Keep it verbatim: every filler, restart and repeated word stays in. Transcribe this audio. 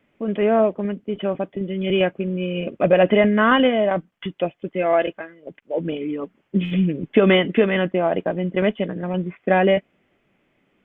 Appunto, io come ti dicevo ho fatto ingegneria, quindi vabbè, la triennale era piuttosto teorica, o o meglio, più o, men- più o meno teorica, mentre invece nella magistrale